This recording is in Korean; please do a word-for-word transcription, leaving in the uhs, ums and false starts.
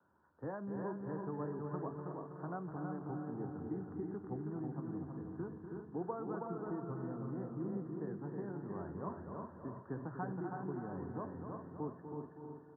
대한민국 대소가의 최고 하남 동네 복국에서 밀키트 복요리 삼 종 세트, 모바일과 티씨의 전명의 유닉스에서 헤어드라이어, 주식회사 한빛코리아에서 스포츠